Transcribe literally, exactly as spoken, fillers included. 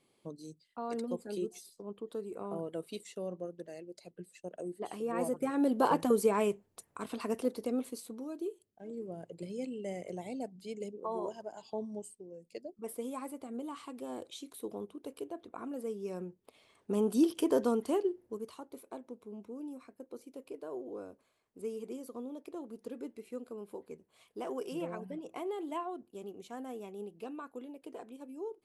دي اه اللي هم الكب ساندوتش كيكس. الصغنطوطة دي اه. اه لو في فشار برضو، العيال بتحب الفشار قوي في لا هي عايزة السبوع تعمل بقى بيحطوا. توزيعات. عارفة الحاجات اللي بتتعمل في السبوع دي؟ ايوه اللي هي ال- العلب دي اللي هي بيبقى اه جواها بقى حمص وكده. بس هي عايزة تعملها حاجة شيك صغنطوطة كده، بتبقى عاملة زي منديل كده دانتيل، وبيتحط في قلبه بونبوني وحاجات بسيطة كده، وزي هدية صغنونة كده، وبيتربط بفيونكة من فوق كده. لا وايه، الله. عاوزاني انا اللي اقعد، يعني مش انا، يعني نتجمع كلنا كده قبليها بيوم،